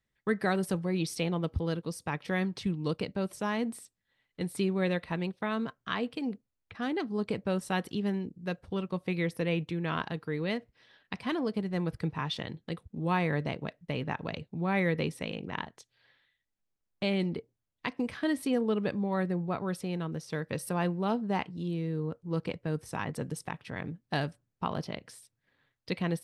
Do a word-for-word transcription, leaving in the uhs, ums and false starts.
regardless of where you stand on the political spectrum, to look at both sides and see where they're coming from. I can kind of look at both sides, even the political figures that I do not agree with. I kind of look at them with compassion. Like, why are they, they that way? Why are they saying that? And I can kind of see a little bit more than what we're seeing on the surface. So I love that you look at both sides of the spectrum of politics to kind of